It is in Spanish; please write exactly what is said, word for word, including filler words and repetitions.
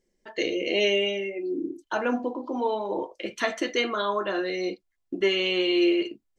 Eh, habla un poco como está este tema ahora de, de